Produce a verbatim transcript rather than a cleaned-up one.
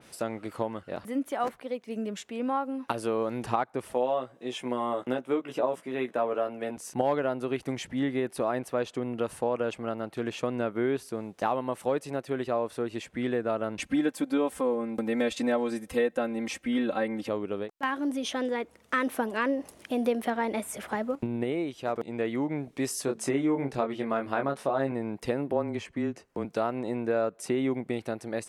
ist dann gekommen. Ja. Sind Sie aufgeregt wegen dem Spiel morgen? Also einen Tag davor ist man nicht wirklich aufgeregt, aber dann, wenn es morgen dann so Richtung Spiel geht, so ein, zwei Stunden davor, da ist man dann natürlich schon nervös. Und ja, aber man freut sich natürlich auch auf solche Spiele, da dann spielen zu dürfen und von dem her ist die Nervosität dann im Spiel eigentlich auch wieder weg. Waren Sie schon seit Anfang an in dem Verein S C Freiburg? Nee, ich habe in der Jugend bis zur C-Jugend habe ich in meinem Heimatverein in Tennenbronn gespielt und dann in der C-Jugend bin ich dann zum S